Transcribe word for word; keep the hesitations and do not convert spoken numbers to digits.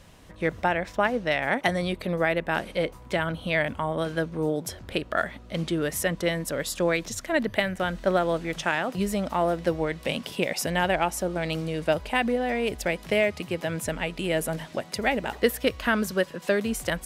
your butterfly there, and then you can write about it down here in all of the ruled paper and do a sentence or a story. It just kind of depends on the level of your child, using all of the word bank here. So now they're also learning new vocabulary. It's right there to give them some ideas on what to write about. This kit comes with thirty stencils